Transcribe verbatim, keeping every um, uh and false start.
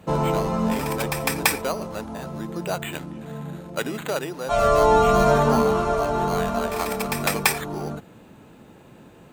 Shaw affects human development and reproduction. A new study led by Doctor Sean Swan of Sinai Hospital Medical School